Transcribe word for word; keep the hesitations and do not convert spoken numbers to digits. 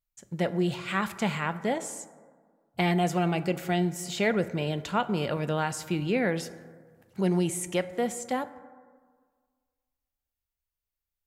that we have to have this. And as one of my good friends shared with me and taught me over the last few years, when we skip this step,